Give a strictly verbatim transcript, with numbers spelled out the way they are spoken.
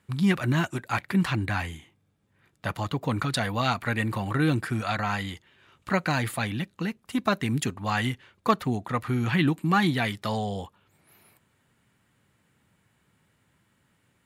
เงียบอันน่าอึดอัดขึ้นทันใดแต่พอทุกคนเข้าใจว่าประเด็นของเรื่องคืออะไรประกายไฟเล็กๆที่ป้าติ๋มจุดไว้ก็ถูกกระพือให้ลุกไหม้ใหญ่โต